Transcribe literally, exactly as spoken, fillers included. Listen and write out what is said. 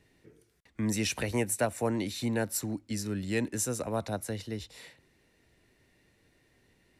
Sie sprechen jetzt davon, China zu isolieren. Ist das aber tatsächlich